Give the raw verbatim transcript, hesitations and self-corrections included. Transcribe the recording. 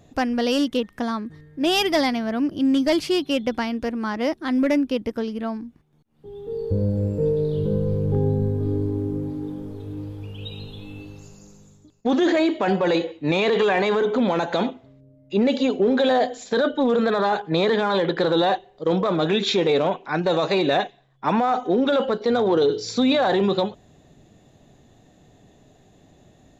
பண்பலையில் கேட்கலாம். நேயர்கள் அனைவரும் இந்நிகழ்ச்சியை கேட்டு பயன்பெறுமாறு அன்புடன் கேட்டுக்கொள்கிறோம். புதுகை பண்பலை நேயர்கள் அனைவருக்கும் வணக்கம். இன்னைக்கு உங்களை சிறப்பு விருந்தினரா நேர்காணல் எடுக்கிறதுல ரொம்ப மகிழ்ச்சி அடைகிறோம். அந்த வகையில அம்மா உங்களை பத்தின ஒரு சுய அறிமுகம்.